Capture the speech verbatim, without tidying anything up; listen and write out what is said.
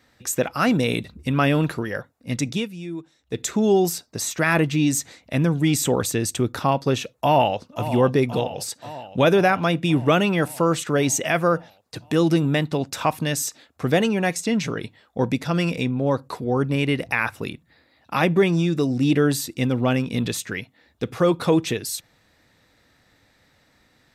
that I made in my own career, and to give you the tools, the strategies, and the resources to accomplish all of all, your big goals. All, all, Whether that might be all, running your first race ever, to building mental toughness, preventing your next injury, or becoming a more coordinated athlete. I bring you the leaders in the running industry, the pro coaches,